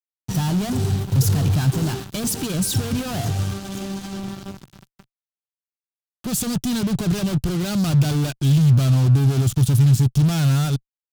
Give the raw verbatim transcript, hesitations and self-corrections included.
Italian o scaricate la S B S Radio App. Questa mattina dunque apriamo il programma dal Libano, dove lo scorso fine settimana